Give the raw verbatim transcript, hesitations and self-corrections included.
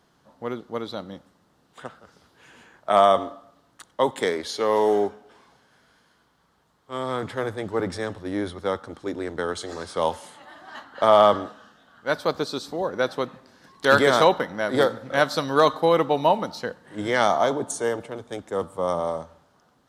What, is, what does that mean? um, okay, so uh, I'm trying to think what example to use without completely embarrassing myself. Um, That's what this is for. That's what Derek yeah, is hoping, that yeah. we have some real quotable moments here. Yeah, I would say, I'm trying to think of, uh,